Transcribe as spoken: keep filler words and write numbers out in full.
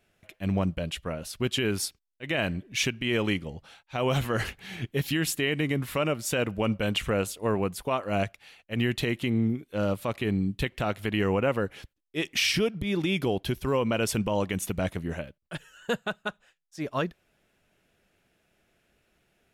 and one bench press, which is, again, should be illegal. However, if you're standing in front of said one bench press or one squat rack and you're taking a fucking TikTok video or whatever, it should be legal to throw a medicine ball against the back of your head. See, I